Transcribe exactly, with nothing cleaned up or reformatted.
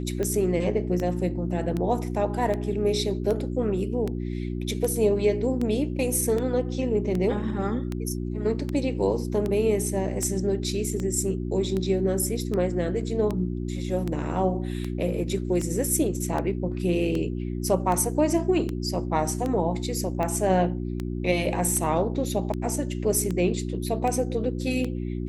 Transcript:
tipo assim, né? Depois ela foi encontrada morta e tal. Cara, aquilo mexeu tanto comigo que, tipo assim, eu ia dormir pensando naquilo, entendeu? Aham. Isso é muito perigoso também, essa, essas notícias, assim. Hoje em dia eu não assisto mais nada de, no, de jornal, é, de coisas assim, sabe? Porque só passa coisa ruim, só passa morte, só passa é, assalto, só passa, tipo, acidente, tu- só passa tudo que